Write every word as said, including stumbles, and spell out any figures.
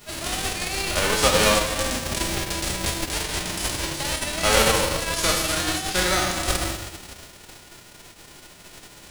Hey, what's up, y'all? How y'all doing? What's up, man? Check it out.